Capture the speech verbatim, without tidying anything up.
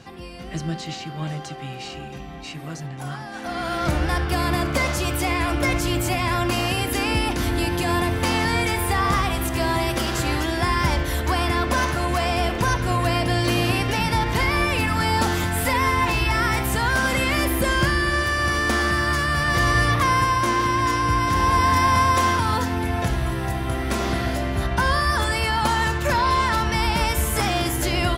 As much as she wanted to be, she she wasn't in love. Oh, I'm not gonna let you down, let you down easy. You're gonna feel it inside, it's gonna eat you alive. When I walk away, walk away, believe me, the pain will say I told you so. All your promises to